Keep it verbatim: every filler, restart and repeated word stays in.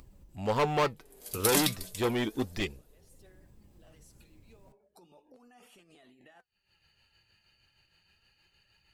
Mohammad Raid Jamil Uddin. La describió como una genialidad.